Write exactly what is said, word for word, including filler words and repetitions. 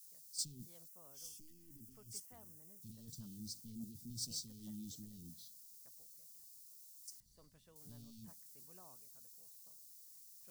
so i en förort fyrtiofem minuter utanför city. Inte trettio minuter, ska påpekas, som personen hos taxibolaget hade påstått.